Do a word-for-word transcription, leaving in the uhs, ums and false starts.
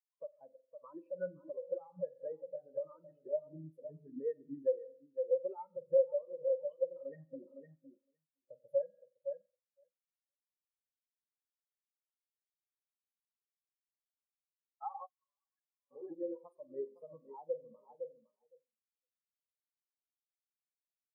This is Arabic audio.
طب معلش انا انت لو طلع عندك زي بتعمل لو انا عندي اشتباه عندي سبعين في المية اللي دي زي زي لو طلع عندك زي ده ولا ده ده لازم اعملها في اعملها في انت فاهم انت فاهم اه اه اللي حصل ليه بسبب عدم عدم